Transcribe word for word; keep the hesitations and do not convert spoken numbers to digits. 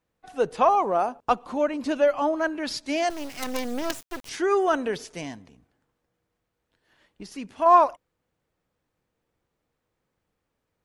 the Torah according to their own understanding, and they miss the true understanding. You see, Paul